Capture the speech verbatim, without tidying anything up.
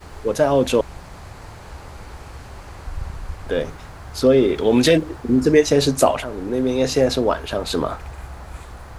我在澳洲，对，所以我们先，你们这边现在是早上，你们那边应该现在是晚上是吗？